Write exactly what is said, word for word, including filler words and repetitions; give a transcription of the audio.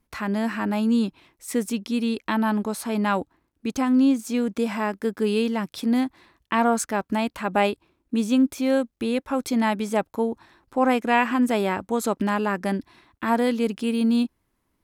थानो हानायनि सोरजिगिरि आनान गसाइनाव बिथांनि जिउ देहा गोगोयै लाखिनो आरज गाबनाय थाबाय मिजिंथियो बे फावथिना बिजाबखौ फरायग्रा हान्जाया बजबना लागोन आरो लिरगिरिनि